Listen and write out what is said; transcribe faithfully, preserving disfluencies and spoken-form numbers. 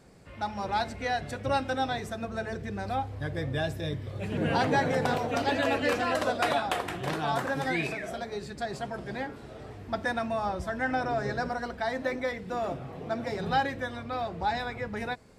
ನಮ್ಮ ರಾಜಕೀಯ ಚತುರ ಅಂತಾನೆ ನಾನು ಈ ಸಂದರ್ಭದಲ್ಲಿ ಹೇಳ್ತೀನಿ ನಾನು, ಯಾಕೆ ಜಾಸ್ತಿ ಆಯ್ತು ಹಾಗಾಗಿ ನಾವು ಅದನ್ನ ಸಲ ಇಷ್ಟ ಇಷ್ಟಪಡ್ತೀನಿ. ಮತ್ತು ನಮ್ಮ ಸಣ್ಣಣ್ಣವರು ಎಲೆ ಮರಗಳ ಕಾಯ್ದಂಗೆ ಇದ್ದು ನಮಗೆ ಎಲ್ಲ ರೀತಿಯಲ್ಲೂ ಬಾಹ್ಯವಾಗಿ ಬಹಿರಂಗ